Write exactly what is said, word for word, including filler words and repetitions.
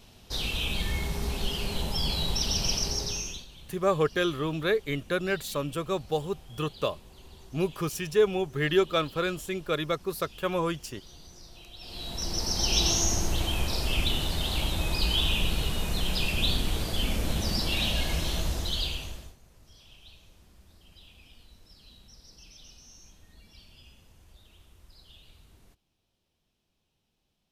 ଥିବା ହୋଟେଲ ରୁମ୍‌ରେ ଇଣ୍ଟରନେଟ୍ ସଂଯୋଗ ବହୁତ ଦ୍ରୁତ। ମୁଁ ଖୁସି ଯେ ମୁଁ ଭିଡିଓ କନଫରେନ୍ସିଂ କରିବାକୁ ସକ୍ଷମ ହୋଇଛି।